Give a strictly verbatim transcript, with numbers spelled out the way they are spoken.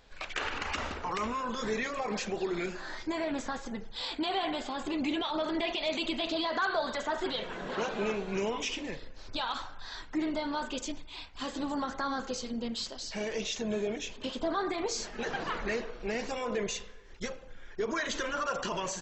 Ablamın orada veriyorlarmış bu kulübü. Ne vermesi Hasibim? Ne vermesi Hasibim? Gülümü alalım derken evdeki Zekeriya'dan da olacağız Hasibim. Ne, ne olmuş ki ne? Ya Gülümden vazgeçin, Hasib'i vurmaktan vazgeçelim demişler. He, eniştem ne demiş? Peki tamam demiş. Ne, ne, neye tamam demiş? Ya, ya bu eniştem ne kadar tabansız.